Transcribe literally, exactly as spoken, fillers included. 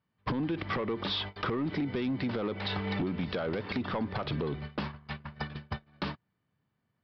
Pundit products currently being developed will be directly compatible.